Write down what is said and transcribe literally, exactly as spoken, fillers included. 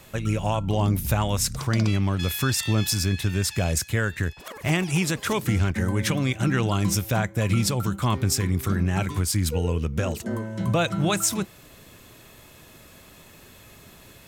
Slightly oblong phallus cranium are the first glimpses into this guy's character. And he's a trophy hunter, which only underlines the fact that he's overcompensating for inadequacies below the belt. But what's with